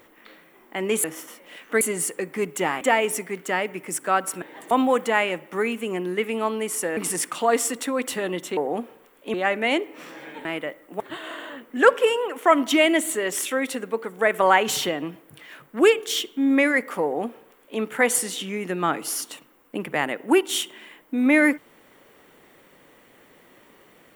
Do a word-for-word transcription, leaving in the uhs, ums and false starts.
And this brings us a good day. Today is a good day because God's made one more day of breathing and living on this earth brings us closer to eternity. Amen? Made it. Looking from Genesis through to the book of Revelation, which miracle impresses you the most? Think about it. Which miracle